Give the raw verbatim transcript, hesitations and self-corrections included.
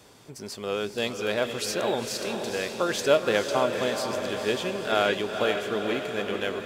And some of the other things that they have for sale on Steam today. First up, they have Tom Clancy's The Division. Uh, you'll play it for a week and then you'll never